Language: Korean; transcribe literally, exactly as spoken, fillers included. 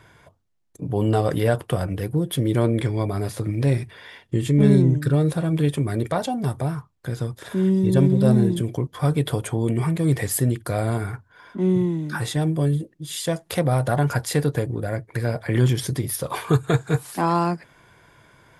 못 나가, 예약도 안 되고 좀 이런 경우가 많았었는데 요즘은 음, 그런 사람들이 좀 많이 빠졌나 봐. 그래서 예전보다는 음, 좀 골프하기 더 좋은 환경이 됐으니까 음. 다시 한번 시작해봐. 나랑 같이 해도 되고 나랑 내가 알려줄 수도 있어. 아,